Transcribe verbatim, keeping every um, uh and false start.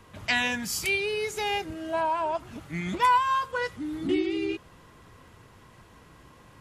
And she's in love, love with me.